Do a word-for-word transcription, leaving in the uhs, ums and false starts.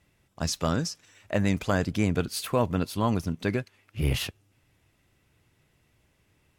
I suppose, and then play it again. But it's twelve minutes long, isn't it, Digger? Yes.